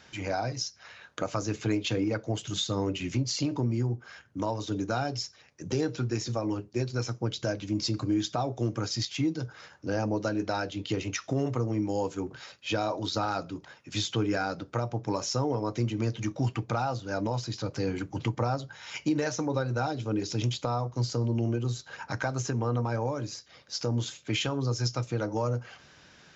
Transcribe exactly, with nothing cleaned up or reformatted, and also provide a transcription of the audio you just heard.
de reais para fazer frente aí à construção de vinte e cinco mil novas unidades. Dentro desse valor, dentro dessa quantidade de vinte e cinco mil está o compra assistida, né, a modalidade em que a gente compra um imóvel já usado, vistoriado para a população, é um atendimento de curto prazo, é a nossa estratégia de curto prazo, e nessa modalidade, Vanessa, a gente está alcançando números a cada semana maiores. Estamos, fechamos a sexta-feira agora